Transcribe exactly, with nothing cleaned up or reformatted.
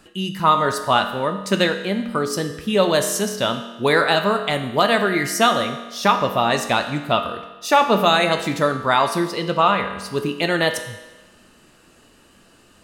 e-commerce platform to their in-person P O S system, wherever and whatever you're selling, Shopify's got you covered. Shopify helps you turn browsers into buyers with the internet's